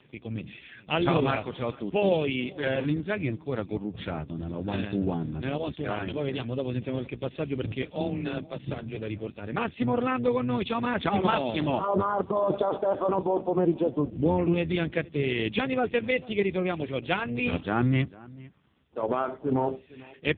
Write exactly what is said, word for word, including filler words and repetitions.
Allora, ciao Marco, ciao a tutti. Poi eh, l'Inzaghi è ancora corrucciato nella one to one. Nella one to one, poi vediamo, dopo sentiamo qualche passaggio perché ho un passaggio da riportare. Massimo Orlando con noi, ciao Massimo. Ciao Massimo. Ciao Marco, ciao Stefano, buon pomeriggio a tutti. Buon lunedì anche a te. Gianni Valtervetti che ritroviamo, ciao Gianni. Ciao Gianni. Ciao Massimo. E